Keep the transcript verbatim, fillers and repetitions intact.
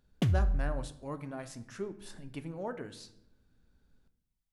That man was organizing troops and giving orders.